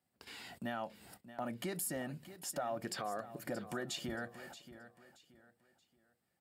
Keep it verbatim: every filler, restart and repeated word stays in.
Now, on a Gibson style guitar, we've got a bridge here.